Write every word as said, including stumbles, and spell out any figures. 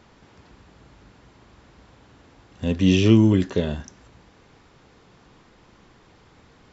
обижулька